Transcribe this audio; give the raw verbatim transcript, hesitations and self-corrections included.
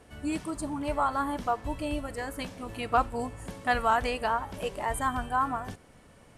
ये कुछ होने वाला है बब्बू के ही वजह से, क्योंकि बब्बू करवा देगा एक ऐसा हंगामा